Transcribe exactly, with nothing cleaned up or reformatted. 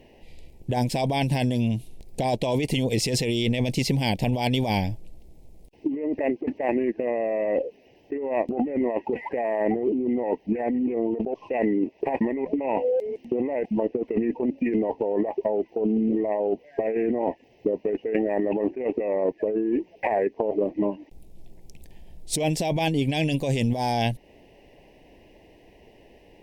ดังชาวบ้านท่านหนึ่งกล่าวต่อวิทยุเอเชียเสรีในวันที่สิบห้าธันวาคมนี้ว่าเรื่องการจัดการนี่ก็คือว่าบ่แม่นว่ากฎการอื่นนอกยันเรื่องระบบการภาคมนุษย์เนาะส่วนหลายบางเทื่อจะมีคนจีนเนาะเขาลักเอาคนลาวไปเนาะแล้วไปใช้งานแล้วบางเทื่อก็ไปถ่ายเขาเนาะส่วนชาวบ้านอีกนักนึงก็เห็นว่า